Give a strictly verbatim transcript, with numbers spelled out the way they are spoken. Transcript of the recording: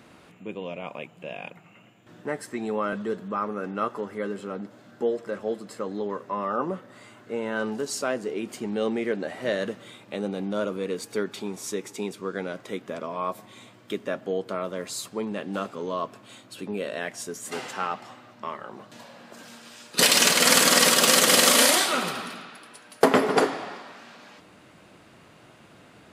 wiggle it out like that. Next thing you want to do at the bottom of the knuckle here, there's a bolt that holds it to the lower arm, and this side's at eighteen millimeter in the head, and then the nut of it is thirteen sixteenths. We're going to take that off, get that bolt out of there, swing that knuckle up so we can get access to the top arm.